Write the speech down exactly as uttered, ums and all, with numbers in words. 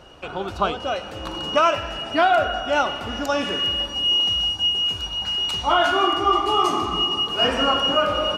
Hold it tight. Hold it tight. Got it. Got it. Down. Here's your laser. All right, move, move, move. Laser up, good.